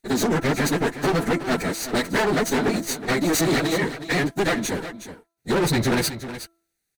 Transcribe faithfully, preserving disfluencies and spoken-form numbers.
The Consumer Podcast Network, home of great podcasts like Marilyn Likes Their Leads, Idea City on the Air, and The Darden Show. You're listening to us.